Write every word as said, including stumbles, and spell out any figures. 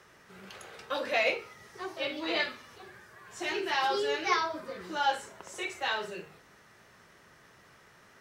Okay. If we have ten thousand plus six thousand.